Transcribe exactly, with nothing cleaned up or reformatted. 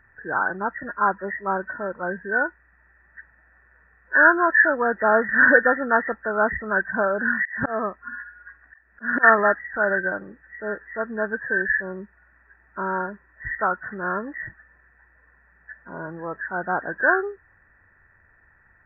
Yeah, I'm not going to add this line of code right here. And I'm not sure what it does. It doesn't mess up the rest of my code. So, uh, let's try it again. So, sub navigation, uh, start command. And we'll try that again.